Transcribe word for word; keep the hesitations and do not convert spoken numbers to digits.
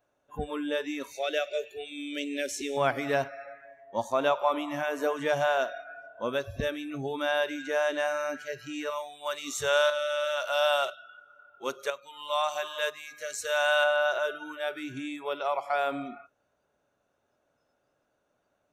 الذي خلقكم من نفس واحدة وخلق منها زوجها وبث منهما رجالا كثيرا ونساء واتقوا الله الذي تساءلون به والأرحام